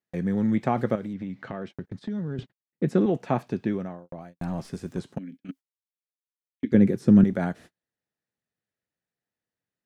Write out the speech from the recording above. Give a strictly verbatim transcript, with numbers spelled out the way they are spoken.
I mean, when we talk about E V cars for consumers, it's a little tough to do an R O I analysis at this point in time. You're going to get some money back